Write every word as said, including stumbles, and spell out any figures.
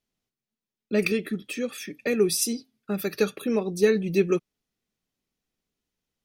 L'agriculture fut elle aussi un facteur primordial du développement.